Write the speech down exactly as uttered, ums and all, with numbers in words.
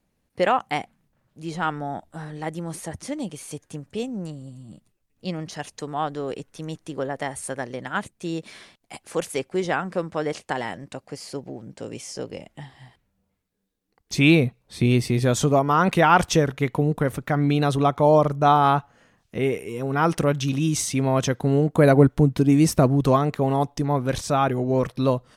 però è, diciamo, eh, la dimostrazione che se ti impegni in un certo modo e ti metti con la testa ad allenarti, eh, forse qui c'è anche un po' del talento a questo punto, visto che... Sì, sì, sì, sì, assolutamente, ma anche Archer che comunque f- cammina sulla corda, è, è un altro agilissimo, cioè comunque da quel punto di vista ha avuto anche un ottimo avversario, Wardlow,